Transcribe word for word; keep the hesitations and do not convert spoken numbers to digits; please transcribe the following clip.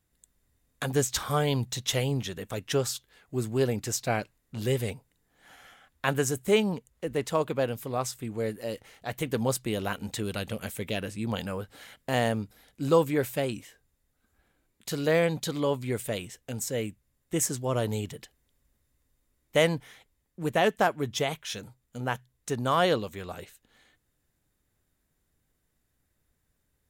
And there's time to change it if I just was willing to start living. And there's a thing they talk about in philosophy where uh, I think there must be a Latin to it. I don't. I forget it. You might know it. Um, love your faith. To learn to love your faith and say, this is what I needed. Then, without that rejection and that denial of your life,